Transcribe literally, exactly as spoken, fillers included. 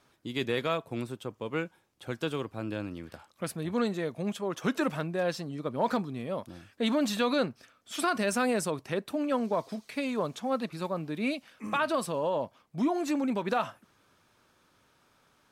이게 내가 공수처법을 절대적으로 반대하는 이유다. 그렇습니다. 이분은 이제 공수처법을 절대로 반대하신 이유가 명확한 분이에요. 네. 그러니까 이번 지적은 수사 대상에서 대통령과 국회의원, 청와대 비서관들이 음. 빠져서 무용지물인 법이다.